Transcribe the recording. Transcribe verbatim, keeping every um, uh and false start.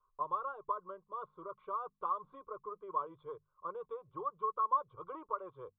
અમારા એપાર્ટમેન્ટમાં સુરક્ષા તામસી પ્રકૃતિવાળી છે અને તે જોતજોતામાં ઝઘડી પડે છે.